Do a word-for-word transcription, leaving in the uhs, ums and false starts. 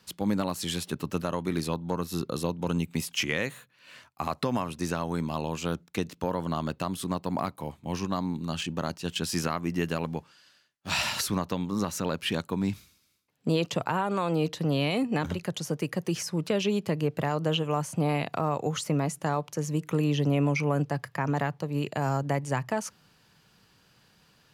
Spomínala si, že ste to teda robili s, odbor, s odborníkmi z Čiech a to ma vždy zaujímalo, že keď porovnáme, tam sú na tom ako? Môžu nám naši bratia Česi závidieť, alebo sú na tom zase lepšie ako my? Niečo áno, niečo nie. Napríklad, čo sa týka tých súťaží, tak je pravda, že vlastne uh, už si mestá a obce zvykli, že nemôžu len tak kamarátovi uh, dať zákaz.